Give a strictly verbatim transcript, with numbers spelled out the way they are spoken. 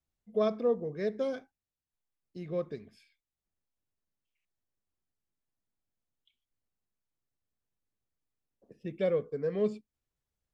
cuatro, Gogeta y Gotenks. Sí, claro, tenemos